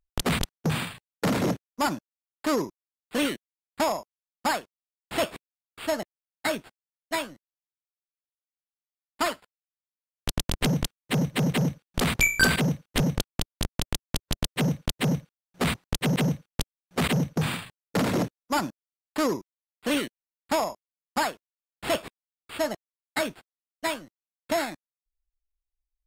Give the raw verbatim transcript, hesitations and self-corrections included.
One, two, three, four, five, six, seven, eight, nine. Fight! One, two, three, four, five, six, seven, eight, nine, ten.